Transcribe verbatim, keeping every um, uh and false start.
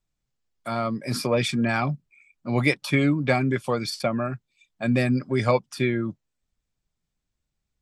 um, installation now, and we'll get two done before the summer. And then we hope to